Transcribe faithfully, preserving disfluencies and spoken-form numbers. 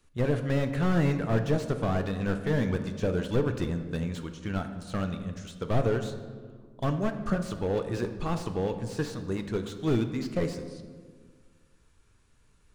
Yet if mankind are justified in interfering with each other's liberty in things which do not concern the interest of others, on what principle is it possible consistently to exclude these cases?